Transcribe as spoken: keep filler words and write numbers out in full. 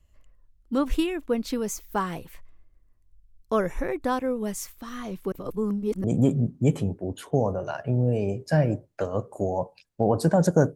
moved here when she was five, or her daughter was five with a boom. 也也也挺不错的啦，因为在德国，我我知道这个